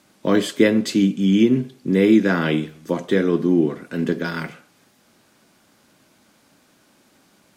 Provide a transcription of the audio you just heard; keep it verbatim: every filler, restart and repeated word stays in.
Oes gen ti un neu ddau fotel o ddŵr yn dy gar?